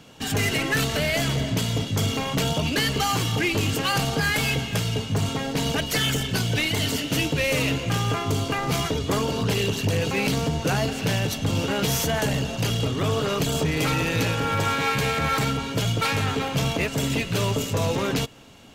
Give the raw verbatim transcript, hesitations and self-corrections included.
Spinning out there, the memories of life are just a vision to bear. The road is heavy, life has put aside a road of fear. If you go forward,